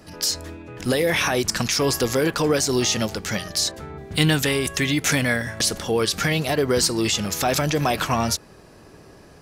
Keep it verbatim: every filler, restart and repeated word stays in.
Layer height controls the vertical resolution of the print. Innovate three D Printer supports printing at a resolution of five hundred microns